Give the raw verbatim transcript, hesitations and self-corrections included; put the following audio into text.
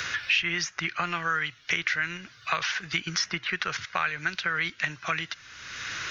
She is the honorary patron of the Institute of Parliamentary and Political